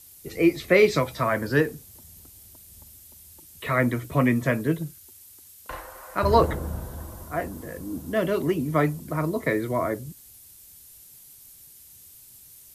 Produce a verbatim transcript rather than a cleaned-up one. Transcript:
It's, it's face-off time, is it? Kind of pun intended. Have a look. I, uh, no, don't leave. I have a look at it is what I...